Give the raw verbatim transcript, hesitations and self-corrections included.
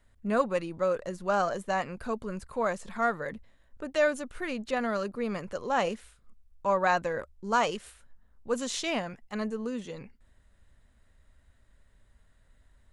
Nobody wrote as well as that in Copeland's chorus at Harvard, but there was a pretty general agreement that life, or rather life, was a sham and a delusion.